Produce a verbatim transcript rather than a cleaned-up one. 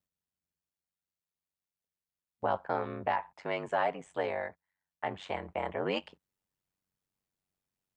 Welcome back to Anxiety Slayer. I'm Shan Vanderleek.